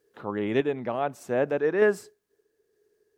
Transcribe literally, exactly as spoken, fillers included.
created, and God said that it is